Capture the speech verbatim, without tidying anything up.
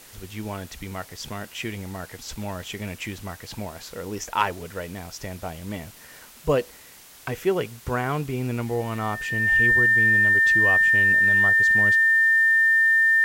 Would you want it to be Marcus Smart shooting or Marcus Morris? You're going to choose Marcus Morris, or at least I would right now, stand by your man. But I feel like Brown being the number one option, Hayward being the number two option, and then Marcus Morris